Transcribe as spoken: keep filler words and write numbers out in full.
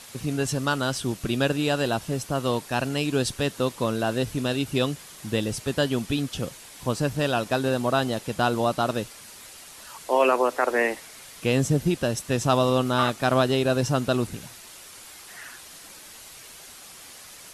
Este fin de semana, su primer día de la Festa do Carneiro Espeto con la décima edición del Espeta y un Pincho. José Cel, alcalde de Moraña, que tal? Boa tarde. Hola, boa tarde. Quen se cita este sábado na Carballeira de Santa Lucía?